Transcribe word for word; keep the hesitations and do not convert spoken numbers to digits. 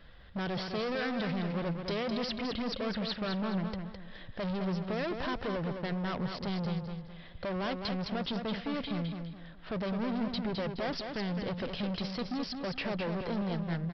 Not a sailor under him would have dared dispute his orders for a moment, but he was very popular with them notwithstanding. They liked him as much as they feared him, for they knew him to be their best friend if it came to sickness or trouble with any of them.